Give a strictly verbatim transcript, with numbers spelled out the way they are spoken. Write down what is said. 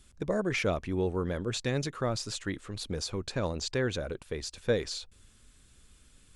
The barber shop, you will remember, stands across the street from Smith's Hotel and stares at it face to face.